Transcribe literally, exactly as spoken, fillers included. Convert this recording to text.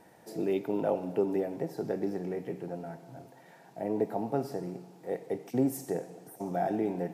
లేకుండా ఉంటుంది అంటే so that is related to the not null. And compulsory at least some value in that